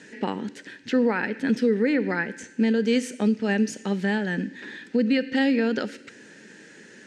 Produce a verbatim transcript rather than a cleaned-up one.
part to write and to rewrite melodies on poems of Verlaine would be a period of